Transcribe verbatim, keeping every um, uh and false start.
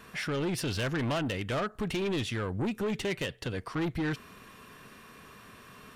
Releases every Monday, Dark Poutine is your weekly ticket to the creepier